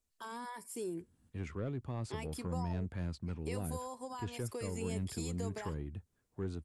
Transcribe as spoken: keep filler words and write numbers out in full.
Ah, sim. It is rarely possible Ai, for bom. a man past middle Eu life to shift over into a new trade, whereas if